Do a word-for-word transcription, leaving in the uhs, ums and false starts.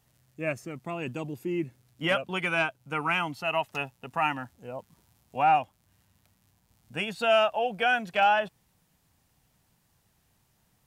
Yeah, so probably a double feed. Yep, yep. Look at that. The round set off the, the primer. Yep. Wow. These uh, old guns, guys,